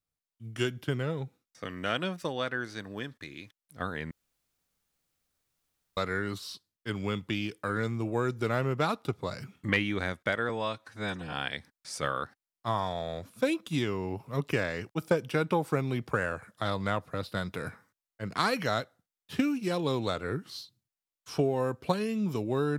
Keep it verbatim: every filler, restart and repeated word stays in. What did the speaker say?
Good to know. So none of the letters in Wimpy are in. Letters in Wimpy are in the word that I'm about to play. May you have better luck than I, sir. Oh, thank you. Okay, with that gentle, friendly prayer, I'll now press enter. And I got two yellow letters for playing the word